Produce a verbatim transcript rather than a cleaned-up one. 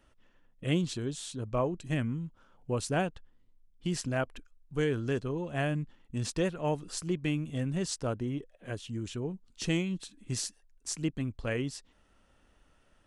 Anxious about him was that he slept very little, and instead of sleeping in his study as usual, changed his sleeping place.